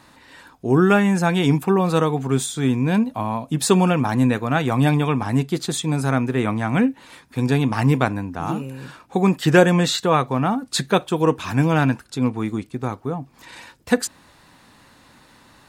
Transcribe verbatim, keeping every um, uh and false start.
온라인상의 인플루언서라고 부를 수 있는 어, 입소문을 많이 내거나 영향력을 많이 끼칠 수 있는 사람들의 영향을 굉장히 많이 받는다. 예. 혹은 기다림을 싫어하거나 즉각적으로 반응을 하는 특징을 보이고 있기도 하고요. 텍스트